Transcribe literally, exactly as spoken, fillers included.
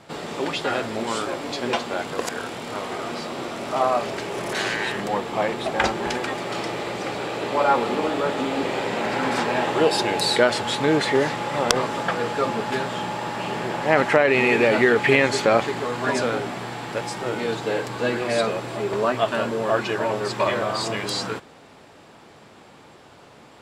I wish they had more tenants back up here. Uh, Some more pipes down there. What I would really recommend is real snooze. Got some snooze here. All right. They come with this. I haven't tried any of that European stuff. That's a, that's the is that they have a lifetime warranty on their snooze.